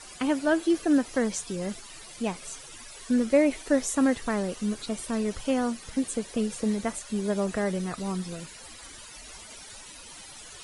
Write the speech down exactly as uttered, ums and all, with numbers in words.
I have loved you from the first, dear. Yes, from the very first summer twilight in which I saw your pale, pensive face in the dusky little garden at Wandsworth.